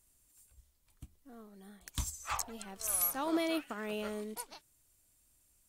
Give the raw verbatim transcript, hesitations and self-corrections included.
Oh, nice. We have so many friends.